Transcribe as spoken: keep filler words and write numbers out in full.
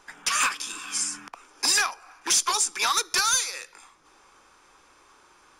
Takis! No! You're supposed to be on a diet!